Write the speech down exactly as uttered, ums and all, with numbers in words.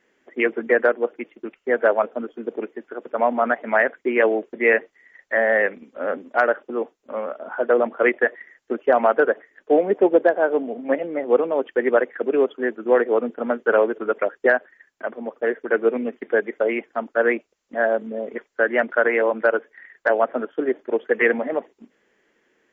یو ځل بیا دا وکړي چې ترکیه د افغانستان د سولې د پروسې څخه په تمام معنا حمایت کوي او په دې اړه خپلو هر ډول همکارۍ ته ترکیه آماده ده. په عمومي توګه دغه مهم محورونه چې په دې باره کې خبرې وشولې د دواړو هېوادونو ترمنځ د روابطو د پراختیا په مختلفو ډګرونو کې په دفاعي همکارۍ، اقتصادي همکارۍ او همدارس د افغانستان د سولې پروسه ډېره مهمه